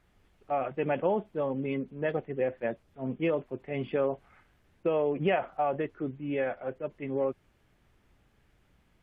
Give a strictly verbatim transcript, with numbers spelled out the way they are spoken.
uh, they might also mean negative effects on yield potential. So yeah, uh, there could be a, a something wrong.